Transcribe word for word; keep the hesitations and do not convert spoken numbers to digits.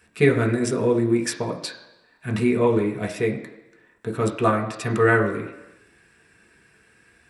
Kieran is the only weak spot, and he only, I think, becomes blind temporarily.